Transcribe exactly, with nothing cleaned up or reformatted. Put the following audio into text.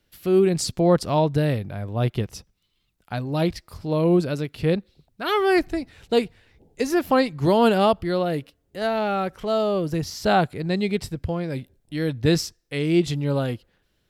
food and sports all day, and I like it. I liked clothes as a kid. I don't really think, like, isn't it funny? Growing up, you're like, ah, clothes, they suck. And then you get to the point, like, you're this age, and you're like,